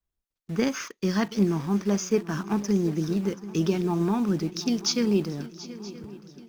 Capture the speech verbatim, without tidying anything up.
Death est rapidement remplacé par Anthony Bleed, également membre de Kill Cheerleader.